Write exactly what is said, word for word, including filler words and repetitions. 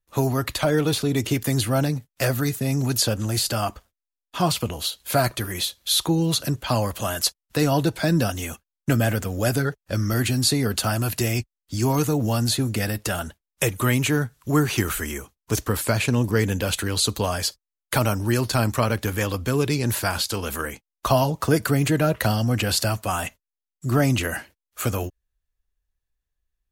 who work tirelessly to keep things running, everything would suddenly stop. Hospitals, factories, schools, and power plants, they all depend on you. No matter the weather, emergency, or time of day, you're the ones who get it done. At Grainger, we're here for you with professional-grade industrial supplies. Count on real-time product availability and fast delivery. Call, click Grainger dot com, or just stop by. Grainger, for the